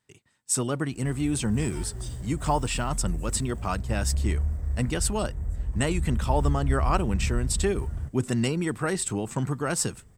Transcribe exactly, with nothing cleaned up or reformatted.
Celebrity interviews or news, you call the shots on what's in your podcast queue. And guess what? Now you can call them on your auto insurance too with the Name Your Price tool from Progressive.